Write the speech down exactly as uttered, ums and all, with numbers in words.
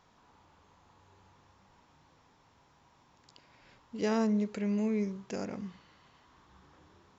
я не приму их даром